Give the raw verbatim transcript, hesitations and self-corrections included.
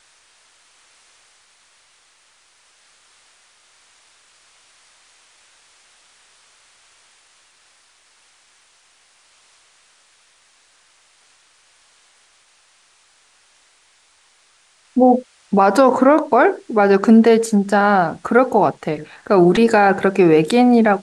뭐, 맞아, 그럴걸? 맞아. 근데 진짜 그럴 것 같아. 그러니까 우리가 그렇게 외계인이라고